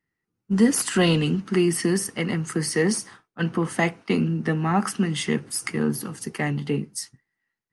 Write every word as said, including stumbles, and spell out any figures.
This training places an emphasis on perfecting the marksmanship skills of the candidates.